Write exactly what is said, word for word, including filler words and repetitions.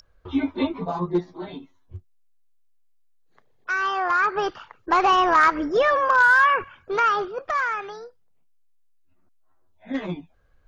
What do you think about this place? I love it, but I love you more. Nice bunny. Hey,